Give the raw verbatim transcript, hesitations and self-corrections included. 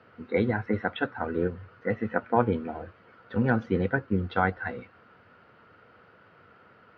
自己也四十出頭了，這四十多年來，總有事你不願再提